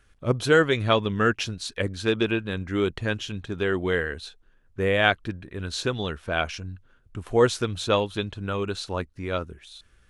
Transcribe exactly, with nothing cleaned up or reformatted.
Observing how the merchants exhibited and drew attention to their wares, they acted in a similar fashion to force themselves into notice like the others.